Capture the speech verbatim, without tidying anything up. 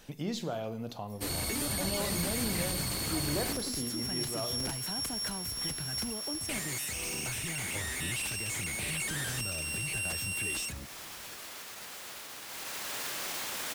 In Israel in the time of Elijah. And there were many men with leprosy in Israel. In bei Fahrzeugkauf, Reparatur und Service. Ach ja, und nicht vergessen, erster November Winterreifenpflicht.